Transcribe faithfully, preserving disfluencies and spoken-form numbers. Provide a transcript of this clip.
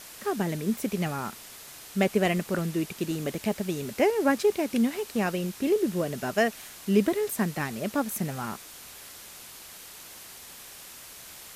කා බලමින් සිටිනවා. මැතිවරණ පොරොන්දු ඉටු කිරීමට කැපවීමට රජයට ඇති නොහැකියාවෙන් පිළිබිඹුවන බව ලිබරල් සන්ධානය පවසනවා.